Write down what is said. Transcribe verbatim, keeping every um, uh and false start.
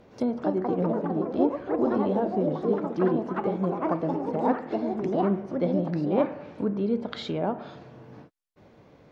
حتى غادي ديري الفريتين وديريها في رجليك، ديري تدهني القدم تاعك، زين تدهنيه مليح وديري تقشيره